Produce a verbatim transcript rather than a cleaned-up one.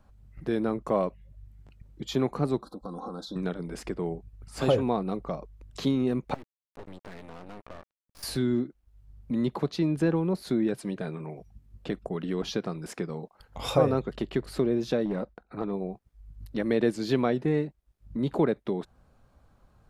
で、なんか、うちの家族とかの話になるんですけど、最初はい。まあなんか、禁煙パイプみたいな、なんか、吸う、ニコチンゼロの吸うやつみたいなのを結構利用してたんですけど、まはい。あなんか結局それじゃや、あの、やめれずじまいで、ニコレットを